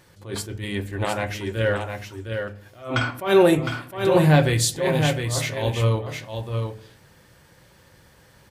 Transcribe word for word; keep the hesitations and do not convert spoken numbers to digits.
place to be if you're not actually there. Not actually there. Um, finally, finally, I don't have a Spanish brush, although although.